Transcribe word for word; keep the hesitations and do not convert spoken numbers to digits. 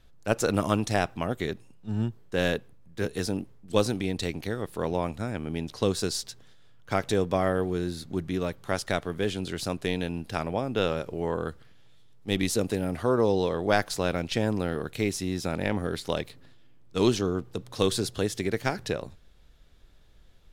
that's an untapped market mm-hmm. that isn't wasn't being taken care of for a long time. I mean, closest cocktail bar was would be like Prescott Provisions or something in Tonawanda, or maybe something on Hurdle or Waxlight on Chandler or Casey's on Amherst. Like, those are the closest place to get a cocktail.